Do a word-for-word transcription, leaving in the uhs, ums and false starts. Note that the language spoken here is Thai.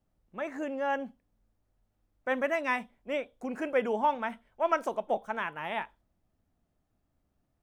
ไม่คืนเงินเป็นไปได้ไงนี่คุณขึ้นไปดูห้องไหมว่ามันสกปรกขนาดไหนอ่ะ